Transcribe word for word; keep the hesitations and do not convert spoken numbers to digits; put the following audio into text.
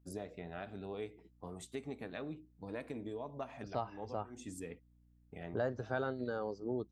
بالذات يعني عارف اللي هو ايه، هو مش تكنيكال قوي ولكن بيوضح صح الموضوع صح. بيمشي ازاي يعني. لا انت فعلا مظبوط.